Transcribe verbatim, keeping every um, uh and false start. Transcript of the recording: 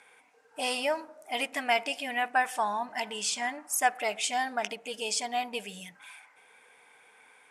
A U arithmetic unit perform addition, subtraction, multiplication and division.